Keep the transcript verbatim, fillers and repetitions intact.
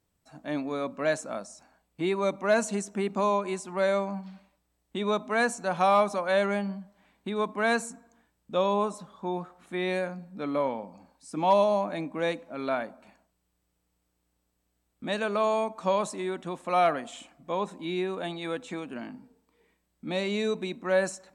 and will bless us. He will bless his people Israel. He will bless the house of Aaron. He will bless those who fear the Lord, small and great alike. May the Lord cause you to flourish, both you and your children. May you be blessed